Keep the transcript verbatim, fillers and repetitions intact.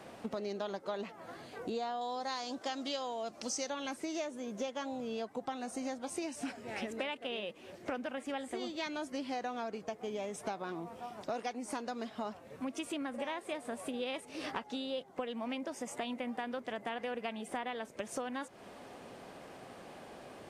poniendo la cola. Y ahora, en cambio, pusieron las sillas y llegan y ocupan las sillas vacías. Espera que pronto reciba la segunda. Sí, ya nos dijeron ahorita que ya estaban organizando mejor. Muchísimas gracias, así es. Aquí por el momento se está intentando tratar de organizar a las personas